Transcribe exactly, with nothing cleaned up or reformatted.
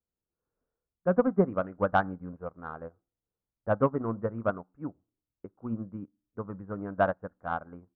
Da dove derivano i guadagni di un giornale? Da dove non derivano più e quindi dove bisogna andare a cercarli?